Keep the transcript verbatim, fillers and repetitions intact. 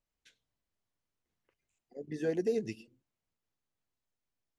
Biz öyle değildik.